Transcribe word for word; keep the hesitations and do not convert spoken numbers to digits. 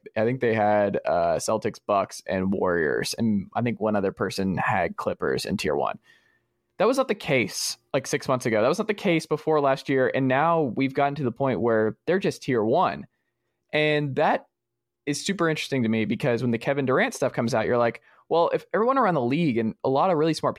I think they had uh, Celtics, Bucks, and Warriors. And I think one other person had Clippers in tier one. That was not the case like six months ago. That was not the case before last year. And now we've gotten to the point where they're just tier one. And that is super interesting to me because when the Kevin Durant stuff comes out, you're like, well, if everyone around the league and a lot of really smart